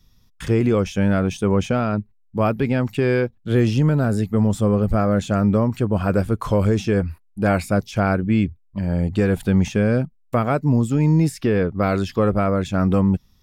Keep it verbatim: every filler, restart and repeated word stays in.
خیلی آشنایی نداشته باشن، باید بگم که رژیم نزدیک به مسابقه پرورش اندام که با هدف کاهش درصد چربی گرفته میشه، فقط موضوع این نیست که ورزشکار پرورش اندام